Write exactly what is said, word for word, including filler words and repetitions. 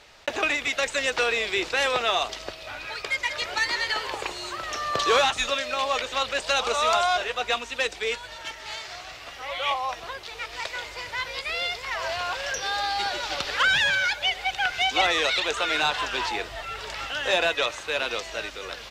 To líbí, tak se mě to líbí, to je ono. Pojďte taky, pane vedoucí. Jo, já si zlomím nohu a kdo se vás bez stará, prosím vás. Tady pak já musím být fit. No jo, to bude samý nástup večír. To je radost, to je radost tady tohle.